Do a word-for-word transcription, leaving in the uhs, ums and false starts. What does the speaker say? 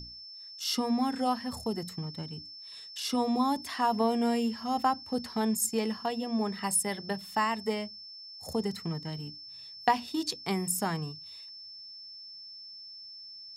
شما راه خودتونو دارید. شما توانایی ها و پتانسیل های منحصر به فرد خودتونو دارید و هیچ انسانی